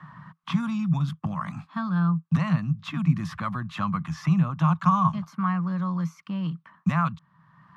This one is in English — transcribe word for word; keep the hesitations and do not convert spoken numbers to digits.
Judy was boring. Hello. Then Judy discovered Chumba Casino dot com. It's my little escape. Now